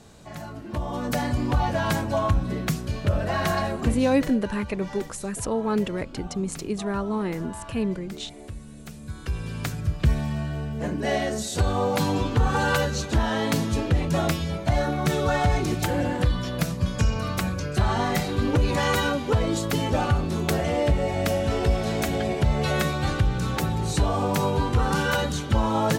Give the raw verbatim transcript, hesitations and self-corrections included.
As he opened the packet of books, I saw one directed to Mister Israel Lyons, Cambridge. And there's so much time to make up everywhere you turn. Time we have wasted on the way. So much more